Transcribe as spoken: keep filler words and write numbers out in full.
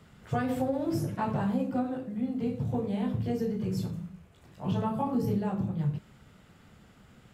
Triforce apparaît comme l'une des premières pièces de détection. Alors j'aimerais croire que c'est la première.